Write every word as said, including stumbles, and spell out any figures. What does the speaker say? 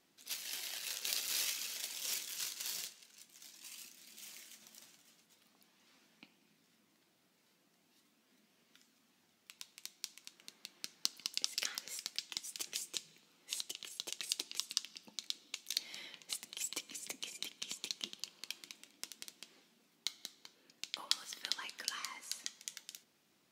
Almost feel like glass.